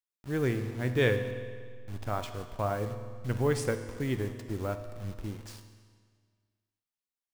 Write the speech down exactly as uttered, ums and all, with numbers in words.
"Really, I did," Natasha replied, in a voice that pleaded to be left in peace.